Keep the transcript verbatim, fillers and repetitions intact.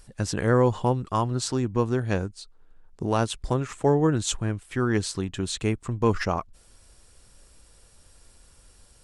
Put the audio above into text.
As an arrow hummed ominously above their heads, the lads plunged forward and swam furiously to escape from bowshot.